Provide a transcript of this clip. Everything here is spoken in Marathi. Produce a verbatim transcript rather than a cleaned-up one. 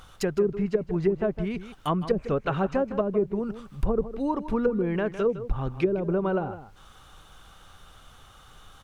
चतुर्थीच्या पूजेसाठी आमच्या स्वतःच्याच बागेतून भरपूर फुलं मिळण्याचं भाग्य लाभलं मला.